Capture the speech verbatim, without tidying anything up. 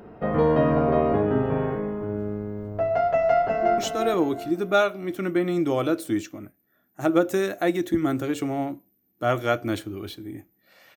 خوش داره و با کلید برق میتونه بین این دو حالت سویچ کنه. البته اگه توی منطقه شما برق قطع نشده باشه دیگه.